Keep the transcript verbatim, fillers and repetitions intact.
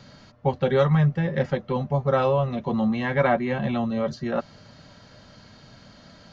Posteriormente efectuó un posgrado en Economía Agraria en la Universidad.